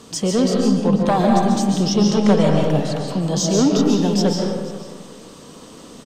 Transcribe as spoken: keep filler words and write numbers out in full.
Ceres importants d'institucions acadèmiques, fundacions i del sector.